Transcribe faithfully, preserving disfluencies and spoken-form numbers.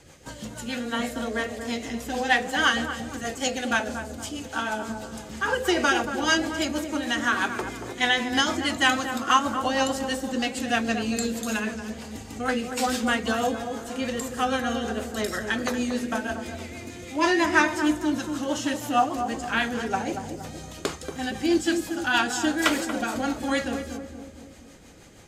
to give it a nice little red tint. And so what I've done is I've taken about a, um, I would say about a one tablespoon and a half, and I've melted it down with some olive oil. So this is the mixture that I'm going to use when I've already formed my dough to give it its color and a little bit of flavor. I'm going to use about a one and a half teaspoons of kosher salt, which I really like, and a pinch of uh, sugar, which is about one fourth of